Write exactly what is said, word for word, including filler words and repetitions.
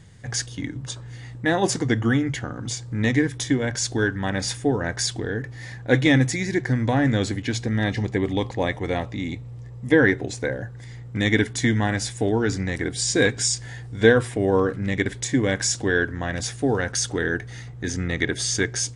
x cubed. Now let's look at the green terms, negative two x squared minus four x squared. Again, it's easy to combine those if you just imagine what they would look like without the variables there. Negative two minus four is negative six, therefore negative two x squared minus four x squared is negative six